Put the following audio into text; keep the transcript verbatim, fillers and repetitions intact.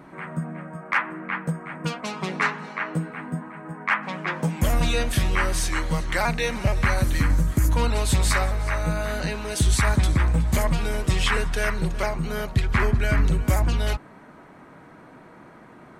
Magade, magade, konon sou sa, e mwen sou sa tout. Nou pap nan di je t'aime, nou pap nan pil problem, nou pap nan.